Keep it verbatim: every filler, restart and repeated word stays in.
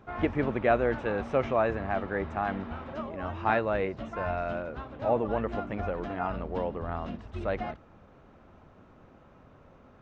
get people together to socialize and have a great time, you know, highlight uh, all the wonderful things that are going on in the world around cycling.